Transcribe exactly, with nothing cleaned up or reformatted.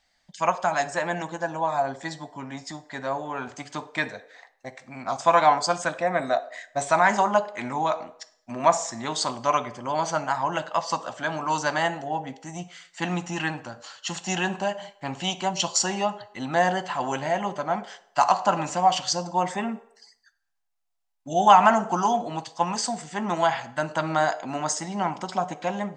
اتفرّجت على أجزاء منّه كده اللي هو على الفيسبوك واليوتيوب كده والتيك توك كده، لكن أتفرّج على مسلسل كامل لأ، بس أنا عايز أقول لك اللي هو ممثل يوصل لدرجة اللي هو مثلًا هاقول لك أبسط أفلامه اللي هو زمان وهو بيبتدي فيلم طير أنت، شوف طير أنت كان في كام شخصية المارد حوّلها له تمام، بتاع أكتر من سبع شخصيات جوّه الفيلم وهو عملهم كلّهم ومتقمّصهم في فيلم واحد، ده أنت أمّا الممثلين لمّا بتطلع تتكلّم